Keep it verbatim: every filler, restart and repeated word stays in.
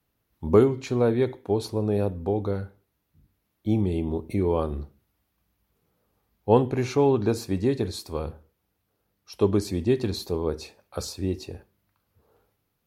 Был человек, посланный от Бога, имя ему Иоанн. Он пришел для свидетельства, чтобы свидетельствовать о свете,